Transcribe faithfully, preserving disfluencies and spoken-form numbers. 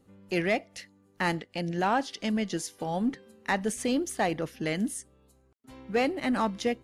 erect and enlarged image is formed at the same side of lens when an object